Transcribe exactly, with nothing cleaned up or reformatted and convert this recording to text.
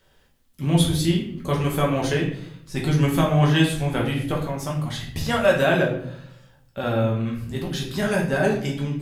Mon souci, quand je me fais à manger, c'est que je me fais à manger souvent vers dix-huit heures quarante-cinq quand j'ai bien la dalle. Euh, et donc j'ai bien la dalle, et donc